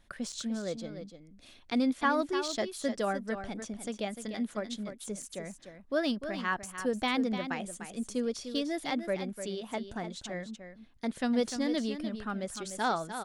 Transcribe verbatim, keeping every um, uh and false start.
Christian religion, and infallibly shuts the door of repentance against an unfortunate sister, willing perhaps to abandon the vices into which heedless advertency had plunged her, and from which none of you can promise yourselves